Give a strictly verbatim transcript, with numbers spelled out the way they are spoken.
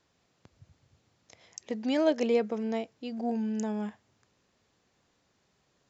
людмила глебовна игумнова